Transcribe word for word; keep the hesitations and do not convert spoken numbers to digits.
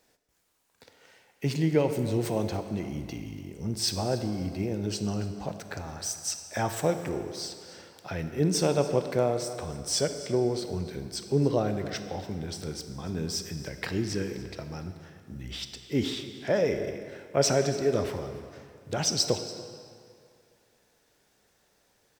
Ich liege auf dem Sofa und habe eine Idee. Und zwar die Idee eines neuen Podcasts. Erfolglos. Ein Insider-Podcast, konzeptlos und ins Unreine gesprochen ist des Mannes in der Krise, in Klammern, nicht ich. Hey, was haltet ihr davon? Das ist doch